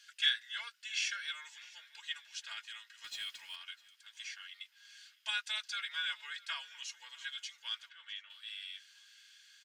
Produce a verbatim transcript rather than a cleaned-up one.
Perché gli Oddish erano comunque un pochino boostati, erano più facili da trovare, anche shiny. Patrat rimane la probabilità uno su quattrocentocinquanta più o meno, e